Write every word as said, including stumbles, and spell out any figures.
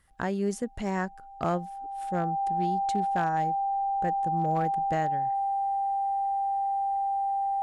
I use a pack of from three to five, but the more the better.